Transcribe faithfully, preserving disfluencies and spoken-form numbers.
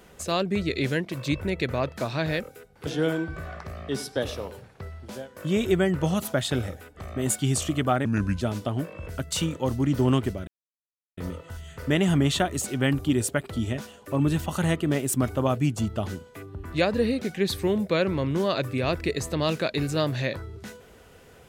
साल भी ये इवेंट जीतने के बाद कहा है, ये इवेंट बहुत स्पेशल है। मैं इसकी हिस्ट्री के बारे में भी जानता हूँ, अच्छी और बुरी दोनों के बारे में। मैंने हमेशा इस इवेंट की रिस्पेक्ट की है और मुझे फख्र है कि मैं इस मर्तबा भी जीता हूँ। याद रहे कि क्रिस फ्रूम पर ममनुआ अद्वियात के इस्तेमाल का इल्ज़ाम है।